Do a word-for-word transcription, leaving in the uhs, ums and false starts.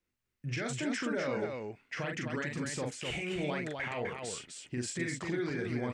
Justin, Justin Trudeau, Trudeau tried to grant, grant himself king-like powers. powers. He has stated clearly that he wants